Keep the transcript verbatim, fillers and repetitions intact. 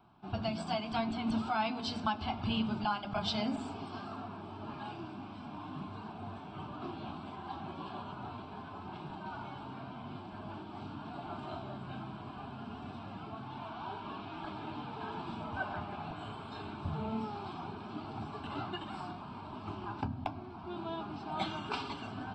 But they say they don't tend to fray, which is my pet peeve with liner brushes.